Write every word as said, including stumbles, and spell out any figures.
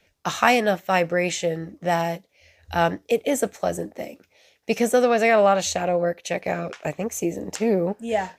a high enough vibration that um, it is a pleasant thing. Because otherwise I got a lot of shadow work. Check out, I think, season two. Yeah.